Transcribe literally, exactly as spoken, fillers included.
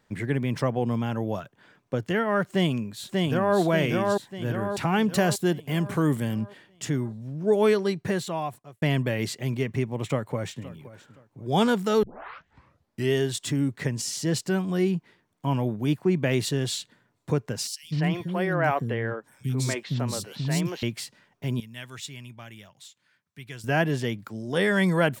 You're going to be in trouble no matter what. But there are things, things there are ways there are things, that are time-tested and proven to royally piss off a fan base and get people to start questioning you. One of those is to consistently, on a weekly basis, put the same player out there who makes some of the same mistakes, and you never see anybody else. Because that is a glaring red flag.